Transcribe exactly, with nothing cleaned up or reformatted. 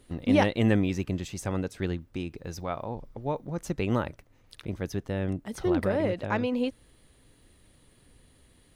in yeah. the in the music industry, someone that's really big as well. What what's it been like being friends with them? It's been good. I mean, he